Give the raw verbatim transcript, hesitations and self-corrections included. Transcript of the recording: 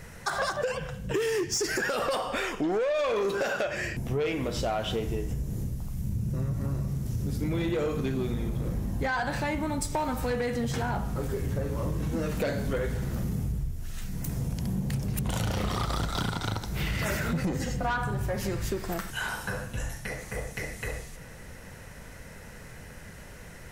Zo, wow. Brain massage heet dit. Mm-hmm. Dus dan moet je je ogen dicht doen nu of zo? Ja, dan ga je gewoon ontspannen voor je beter in slaap. Oké, okay, ik ga even ogen. Even kijken of het werkt. Je moet de pratende versie opzoeken.